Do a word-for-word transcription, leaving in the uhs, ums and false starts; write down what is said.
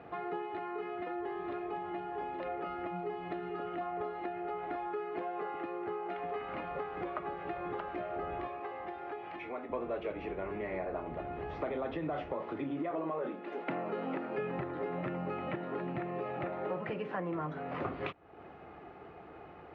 Quanti foto da già ricerca non ne hai da montare. Sta che la gente ha sporco, che gli diavolo maledetto. Ma perché che fanno i male?